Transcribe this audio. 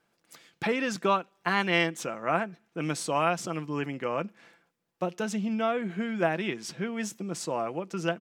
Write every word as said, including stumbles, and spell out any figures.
Peter's got an answer, right? The Messiah, Son of the living God. But does he know who that is? Who is the Messiah? What does that